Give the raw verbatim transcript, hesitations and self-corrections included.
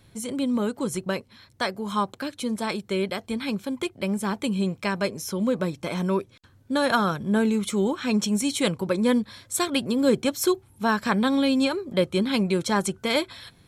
diễn biến mới của dịch bệnh, tại cuộc họp các chuyên gia y tế đã tiến hành phân tích đánh giá tình hình ca bệnh số mười bảy tại Hà Nội. Nơi ở, nơi lưu trú, hành trình di chuyển của bệnh nhân, xác định những người tiếp xúc và khả năng lây nhiễm để tiến hành điều tra dịch tễ,